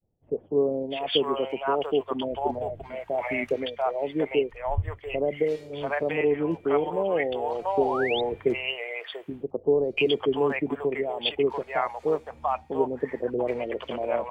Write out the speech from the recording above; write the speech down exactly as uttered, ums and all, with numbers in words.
se sono nate di poco poco come definitivamente. È ovvio che sarebbe un clamoroso ritorno che se il giocatore è quello che noi ci ricordiamo, quello che ha fatto, ovviamente potrebbe dare una grossa mano